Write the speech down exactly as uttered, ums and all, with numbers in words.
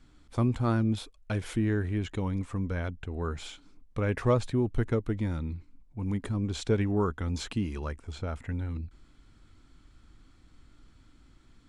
Sometimes I fear he is going from bad to worse, but I trust he will pick up again when we come to steady work on ski like this afternoon.